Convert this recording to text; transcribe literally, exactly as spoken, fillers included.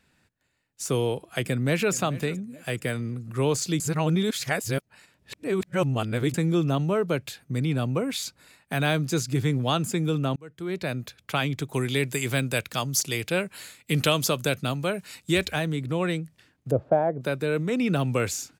So I can measure something, I can grossly every single number, but many numbers, and I'm just giving one single number to it and trying to correlate the event that comes later in terms of that number, yet I'm ignoring the fact that there are many numbers